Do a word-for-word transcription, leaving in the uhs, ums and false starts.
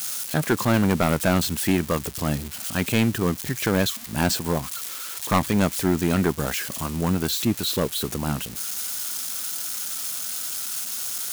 After climbing about a thousand feet above the plain, I came to a picturesque mass of rock, cropping up through the underbrush on one of the steepest slopes of the mountain.